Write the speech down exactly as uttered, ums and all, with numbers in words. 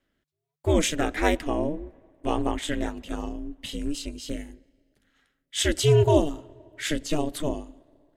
故事的开头往往是两条平行线，是经过，是交错，